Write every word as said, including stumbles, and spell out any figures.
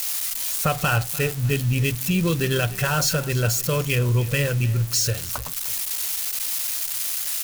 Fa parte del direttivo della Casa della Storia Europea di Bruxelles.